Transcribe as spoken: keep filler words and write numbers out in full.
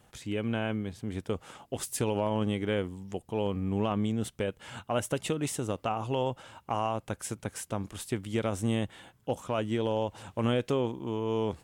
příjemné, myslím, že to oscilovalo někde okolo nula minus pět, ale stačilo, když se zatáhlo a tak se, tak se tam prostě výrazně ochladilo. Ono je to uh,